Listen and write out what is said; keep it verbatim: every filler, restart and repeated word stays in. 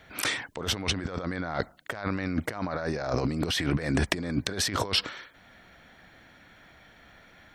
Por eso hemos invitado también a Carmen Cámara y a Domingo Sirvent. Tienen tres hijos